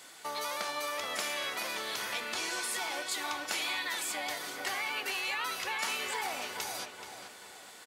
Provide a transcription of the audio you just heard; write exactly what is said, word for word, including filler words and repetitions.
And you said jump in, I said baby you're crazy.